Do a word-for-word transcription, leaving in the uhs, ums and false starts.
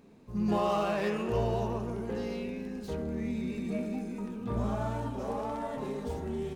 My Lord is real. My Lord is real.